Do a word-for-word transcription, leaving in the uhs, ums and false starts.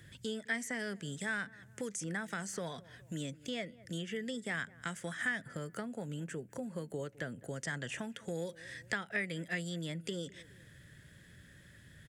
因埃塞俄比亚、布吉纳法索、缅甸、尼日利亚、阿富汗和刚果民主共和国等国家的冲突，到二零二一年底，